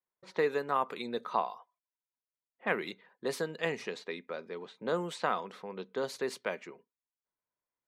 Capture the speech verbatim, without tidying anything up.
stay them up in the car. Harry listened anxiously, but there was no sound from the dusty bedroom.